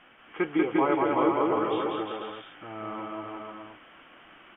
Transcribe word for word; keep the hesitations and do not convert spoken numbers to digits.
could be a viable mode for us. Uh,